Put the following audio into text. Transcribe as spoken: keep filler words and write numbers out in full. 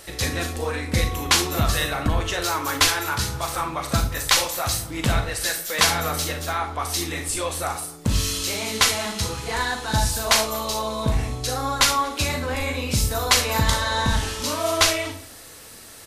Entender por qué tú dudas. De la noche a la mañana pasan bastantes cosas, vidas desesperadas y etapas silenciosas. El tiempo ya pasó, todo quedó en historia.